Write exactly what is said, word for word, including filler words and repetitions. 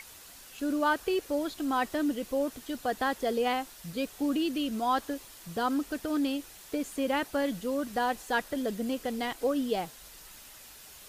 शुरुआती postmortem report च पता चलेआ ऐ जे कुड़ी दी मौत दम घटोने ते सिरै पर जोरदार सट्ट लग्गने कन्नै होई ऐ।